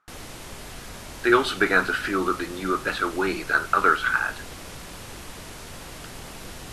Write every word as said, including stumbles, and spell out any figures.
They also began to feel that they knew a better way than others had.